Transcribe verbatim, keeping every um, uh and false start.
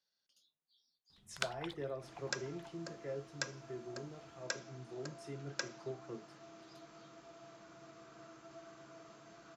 Zwei der als Problemkinder geltenden Bewohner haben im Wohnzimmer gekokelt.